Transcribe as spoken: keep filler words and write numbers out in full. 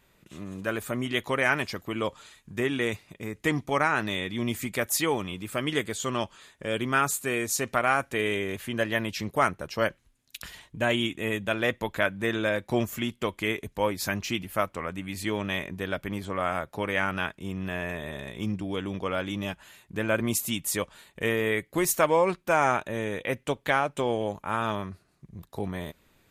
dalle famiglie coreane, cioè quello delle eh, temporanee riunificazioni di famiglie che sono eh, rimaste separate fin dagli anni cinquanta, cioè Dai, eh, dall'epoca del conflitto che poi sancì di fatto la divisione della penisola coreana in, eh, in due lungo la linea dell'armistizio. Eh, questa volta eh, è toccato a, come